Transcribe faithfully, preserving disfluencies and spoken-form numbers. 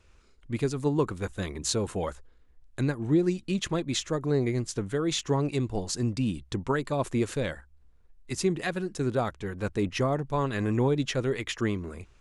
because of the look of the thing and so forth, and that really each might be struggling against a very strong impulse indeed to break off the affair. It seemed evident to the doctor that they jarred upon and annoyed each other extremely,